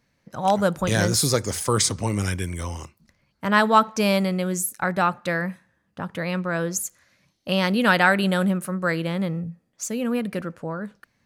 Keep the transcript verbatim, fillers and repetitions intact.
all the appointments. Yeah, this was like the first appointment I didn't go on. And I walked in, and it was our doctor, Doctor Ambrose. And, you know, I'd already known him from Braden. And so, you know, we had a good rapport.